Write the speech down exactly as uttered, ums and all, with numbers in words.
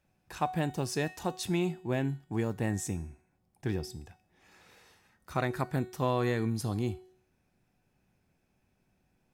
카펜터스의 Touch Me When We're Dancing 들으셨습니다. 카렌 카펜터의 음성이